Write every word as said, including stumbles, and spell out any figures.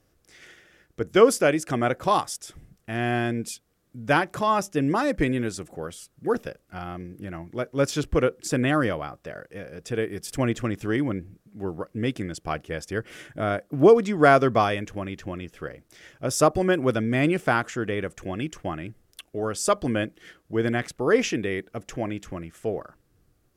But those studies come at a cost. And that cost, in my opinion, is, of course, worth it. Um, you know, let, let's just put a scenario out there. Uh, today, it's twenty twenty-three when we're r- making this podcast here. Uh, what would you rather buy in twenty twenty-three? A supplement with a manufacturer date of twenty twenty or a supplement with an expiration date of twenty twenty-four?